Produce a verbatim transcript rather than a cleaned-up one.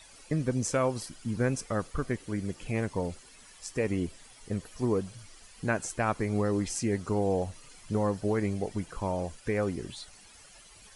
In themselves, events are perfectly mechanical, steady, and fluid, not stopping where we see a goal, nor avoiding what we call failures.